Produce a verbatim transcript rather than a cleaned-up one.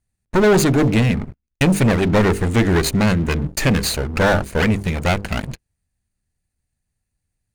Well, it was a good game, infinitely better for vigorous men than tennis or golf or anything of that kind.